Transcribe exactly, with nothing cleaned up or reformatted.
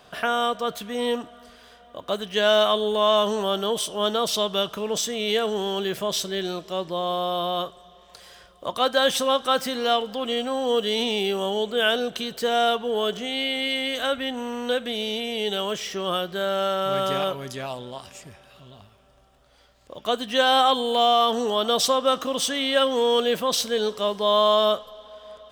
حاطت بهم، وقد جاء الله ونصب كرسيه لفصل القضاء، وقد أشرقت الأرض لنوره ووضع الكتاب وجيء بالنبيين والشهداء وجاء, وجاء الله وقد جاء الله ونصب كرسيه لفصل القضاء،